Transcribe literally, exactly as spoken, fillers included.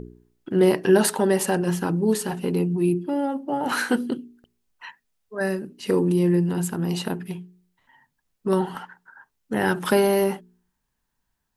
Mais lorsqu'on met ça dans sa bouche, ça fait des bruits. Pom, pom. Ouais, j'ai oublié le nom, ça m'a échappé. Bon, mais après.